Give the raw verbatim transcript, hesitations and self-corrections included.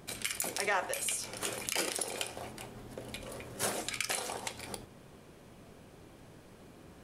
I got this.